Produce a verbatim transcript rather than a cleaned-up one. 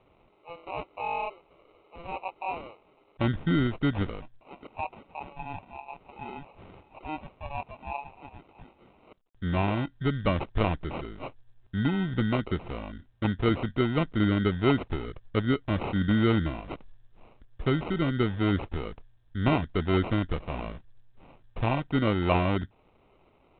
And here's Digital. Now, the best practices. Move the microphone and place it directly on the voice port of your S C D A mod. Place it on the voice port, not the voice amplifier. Talk in a loud,